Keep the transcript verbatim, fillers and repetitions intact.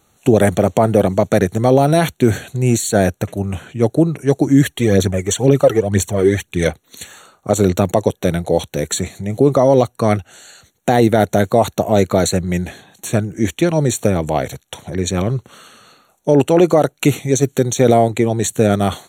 tuoreimpana Pandoran paperit, niin me ollaan nähty niissä, että kun joku, joku yhtiö, esimerkiksi oligarkin omistama yhtiö, asetetaan pakotteiden kohteeksi, niin kuinka ollakaan päivää tai kahta aikaisemmin sen yhtiön omistaja on vaihdettu. Eli siellä on ollut oligarkki ja sitten siellä onkin omistajana